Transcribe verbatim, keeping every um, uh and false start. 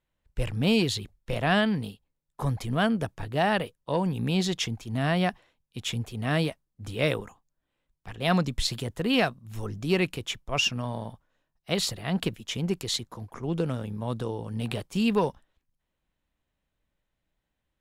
per mesi, per anni, continuando a pagare ogni mese centinaia e centinaia di euro. Parliamo di psichiatria, vuol dire che ci possono essere anche vicende che si concludono in modo negativo.